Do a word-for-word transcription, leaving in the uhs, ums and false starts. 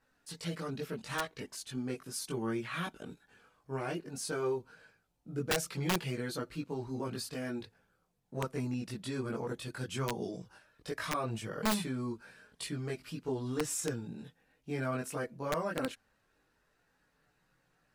to take on different tactics to make the story happen, right? And so the best communicators are people who understand what they need to do in order to cajole, to conjure, mm. to to make people listen, you know, and it's like, well, I gotta